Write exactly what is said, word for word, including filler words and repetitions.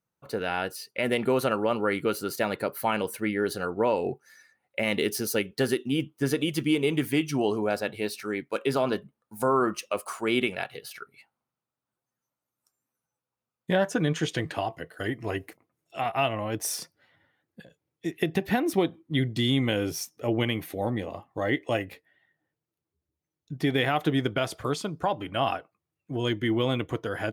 to that, and then goes on a run where he goes to the Stanley Cup final three years in a row. And it's just like, does it need, does it need to be an individual who has that history, but is on the verge of creating that history? Yeah, that's an interesting topic, right? Like, I, I don't know. It's, it, it depends what you deem as a winning formula, right? Like, do they have to be the best person? Probably not. Will they be willing to put their head